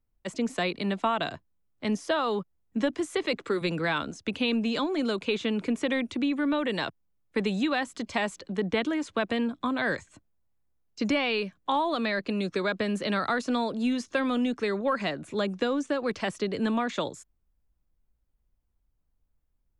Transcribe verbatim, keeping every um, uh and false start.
testing site in Nevada. And so, the Pacific Proving Grounds became the only location considered to be remote enough for the U S to test the deadliest weapon on Earth. Today, all American nuclear weapons in our arsenal use thermonuclear warheads like those that were tested in the Marshalls.